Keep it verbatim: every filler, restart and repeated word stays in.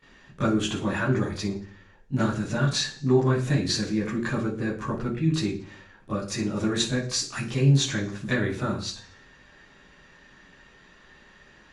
Boast of my handwriting, neither that nor my face have yet recovered their proper beauty, but in other respects I gain strength very fast.